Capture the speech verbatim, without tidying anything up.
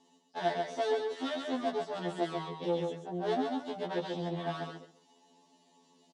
Uh, so the first thing I just want to say is when we think about human health,